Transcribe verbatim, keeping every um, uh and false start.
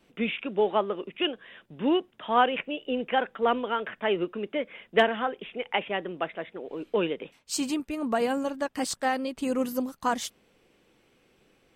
güçlü boğallığı üçün bu tarixni inkar kılanmagan Xitay hükümeti derhal işini aşağıdan başlaşını oyladı. Xi Jinping bayanlarda Qashqarni terrorizmga qarşı